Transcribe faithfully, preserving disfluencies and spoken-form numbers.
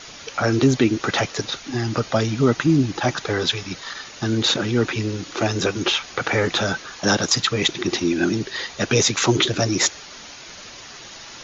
Ireland is being protected, um, but by European taxpayers really, and our European friends aren't prepared to allow that situation to continue. I mean, a basic function of any